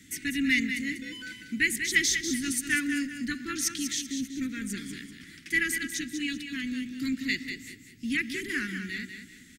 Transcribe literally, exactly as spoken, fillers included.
Eksperymenty bez przeszkód zostały do polskich szkół wprowadzone. Teraz oczekuję od Pani konkretów. Jakie realne